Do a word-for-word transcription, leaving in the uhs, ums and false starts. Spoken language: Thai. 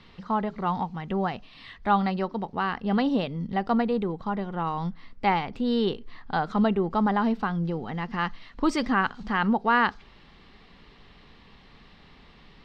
ข้อเรียกร้องออกมาด้วยรองนายกก็บอกว่ายังไม่เห็นแล้วก็ไม่ได้ดูข้อเรียกร้องแต่ที่เอ่อเขามาดูก็มาเล่าให้ฟังอยู่นะคะผู้สื่อข่าวถามบอกว่า